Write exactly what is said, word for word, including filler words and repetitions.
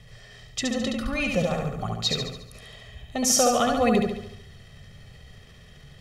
to the degree that I would want to. And so I'm going to